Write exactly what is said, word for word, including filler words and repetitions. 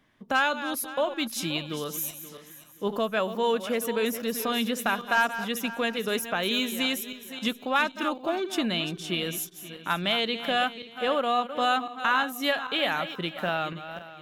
Dados obtidos. O CoppelVolt recebeu inscrições de startups de cinquenta e dois países, de quatro continentes: América, Europa, Ásia e África.